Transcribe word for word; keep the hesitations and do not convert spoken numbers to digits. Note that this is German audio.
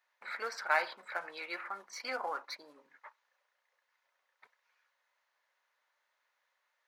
einflussreichen Familie von Zierotin.